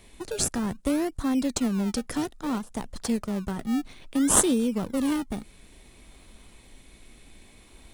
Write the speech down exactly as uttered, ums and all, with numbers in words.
Walter Scott thereupon determined to cut off that particular button and see what would happen.